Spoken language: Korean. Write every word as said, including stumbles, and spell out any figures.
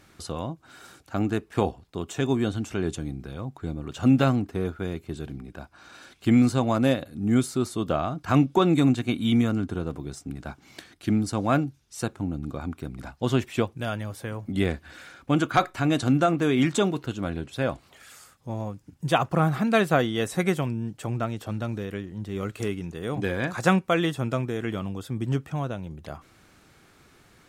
그래서 당대표 또 최고위원 선출할 예정인데요. 그야말로 전당대회 계절입니다. 김성환의 뉴스 쏘다 당권 경쟁의 이면을 들여다보겠습니다. 김성환 시사평론가와 함께합니다. 어서 오십시오. 네, 안녕하세요. 예, 먼저 각 당의 전당대회 일정부터 좀 알려주세요. 어, 이제 앞으로 한 한 달 사이에 세 개 정당이 전당대회를 이제 열 계획인데요. 네. 가장 빨리 전당대회를 여는 곳은 민주평화당입니다.